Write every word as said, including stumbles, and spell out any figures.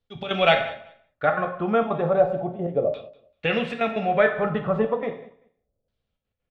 ଉପରେ ମୋ ରାଗ କାରଣ ତୁମେ ମୋ ଦେହରେ ଆସି ଗୋଟି ହେଇଗଲ ତେଣୁ ସିନା ମୁଁ ମୋବାଇଲ ଫୋନଟି ଖସେଇ ପକେଇ